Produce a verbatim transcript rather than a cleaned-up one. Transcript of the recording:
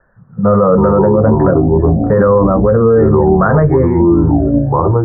No lo, no lo tengo tan claro, pero me acuerdo de mi hermana que